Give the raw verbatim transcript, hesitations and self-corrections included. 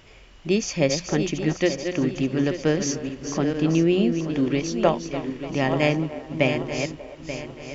This has contributed to developers continuing to restock their land banks.